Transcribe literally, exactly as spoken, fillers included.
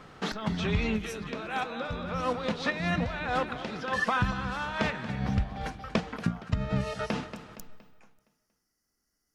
Some changes, but I love her wishing well, 'cause she's so fine.